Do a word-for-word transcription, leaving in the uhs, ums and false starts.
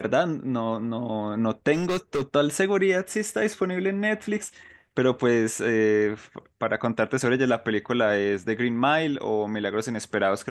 verdad no, no, no tengo total seguridad si está disponible en Netflix, pero pues eh, f- para contarte sobre ella, la película es The Green Mile o Milagros Inesperados.